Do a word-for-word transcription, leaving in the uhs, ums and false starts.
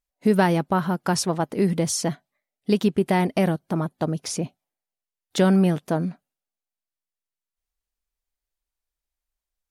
Hyvä ja paha kasvavat yhdessä, likipitäen erottamattomiksi. John Milton.